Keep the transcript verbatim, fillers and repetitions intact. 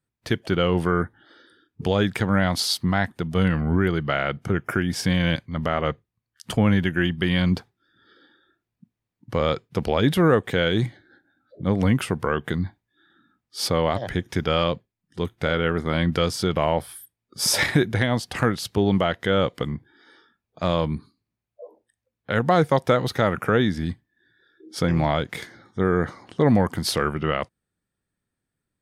tipped it over. Blade come around, smacked the boom really bad, put a crease in it and about a twenty degree bend. But the blades were okay. No links were broken. So I picked it up, looked at everything, dusted it off, set it down, started spooling back up. And um, everybody thought that was kind of crazy. Seemed like they're a little more conservative out